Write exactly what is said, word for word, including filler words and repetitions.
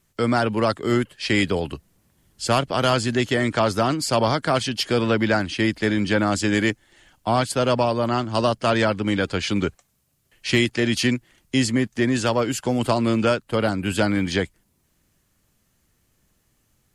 Ömer Burak Öğüt şehit oldu. Sarp arazideki enkazdan sabaha karşı çıkarılabilen şehitlerin cenazeleri ağaçlara bağlanan halatlar yardımıyla taşındı. Şehitler için İzmit Deniz Hava Üst Komutanlığı'nda tören düzenlenecek.